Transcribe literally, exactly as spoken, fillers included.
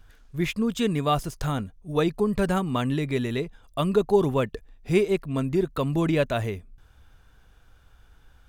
विष्णूचे निवासस्थान वैकुंठधाम मानले गेलेले अंगकोर वट हे एक मंदिर कंबोडियात आहे.